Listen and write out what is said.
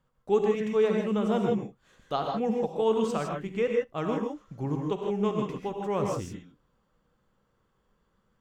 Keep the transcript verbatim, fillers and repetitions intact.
ক'ত এৰি থৈ আহিলো নাজানো। তাত মোৰ সকলো চাৰ্টিফিকেট আৰু গুৰুত্বপূৰ্ণ নথিপত্ৰ আছিল।